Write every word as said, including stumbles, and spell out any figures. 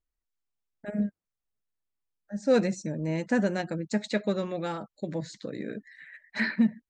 うん、そうですよね。ただなんかめちゃくちゃ子供がこぼすという。